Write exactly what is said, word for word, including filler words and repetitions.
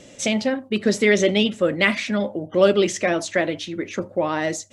centre because there is a need for a national or globally scaled strategy which requires